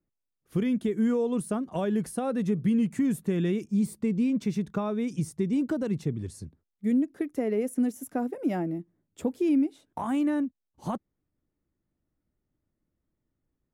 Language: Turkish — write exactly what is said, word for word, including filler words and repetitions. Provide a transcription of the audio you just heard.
Frink'e üye olursan aylık sadece bin iki yüz T L'ye istediğin çeşit kahveyi istediğin kadar içebilirsin. Günlük kırk T L'ye sınırsız kahve mi yani? Çok iyiymiş. Aynen. Hatta